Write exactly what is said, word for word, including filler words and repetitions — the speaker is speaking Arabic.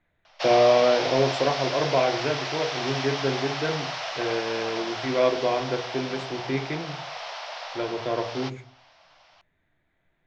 فهو بصراحة الأربع أجزاء بتوعه حلوين جدا جدا. آه وفي برضه عندك فيلم اسمه تيكن، لو ما تعرفوش.